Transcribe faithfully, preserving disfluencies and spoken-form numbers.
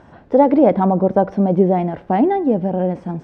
Ծրագրի հետ համագործակցում է դիզայներ Ֆայնան եւ Ռենեսանս